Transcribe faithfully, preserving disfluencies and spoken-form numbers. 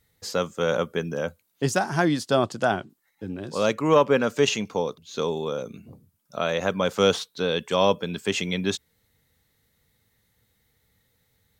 I've, uh, I've been there. Is that how you started out in this? Well, I grew up in a fishing port, so um, I had my first uh, job in the fishing industry.